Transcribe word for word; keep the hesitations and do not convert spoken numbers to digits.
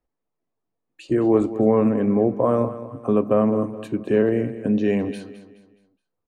Pierre was born in Mobile, Alabama to Derry and James.